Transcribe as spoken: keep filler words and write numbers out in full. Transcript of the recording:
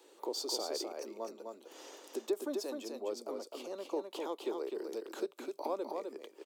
Society, Society in London. In London. The difference, the difference engine was a mechanical, mechanical calculator, calculator that could be automated, automated